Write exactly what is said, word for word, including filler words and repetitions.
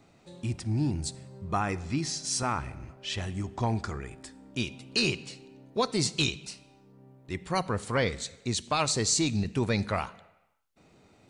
It means, by this sign shall you conquer it. It, it? What is it? The proper phrase is parce signe tu vaincras.